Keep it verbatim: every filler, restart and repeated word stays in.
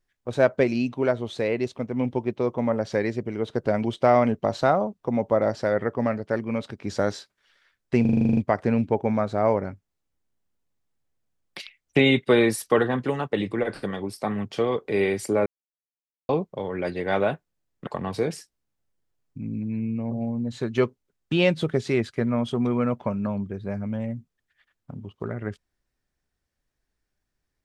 O sea, películas o series, cuéntame un poquito de como las series y películas que te han gustado en el pasado, como para saber recomendarte algunos que quizás te impacten un poco más ahora. Sí, pues, por ejemplo, una película que me gusta mucho es la o La Llegada. ¿Lo conoces? No, no sé, yo pienso que sí, es que no soy muy bueno con nombres, déjame, busco la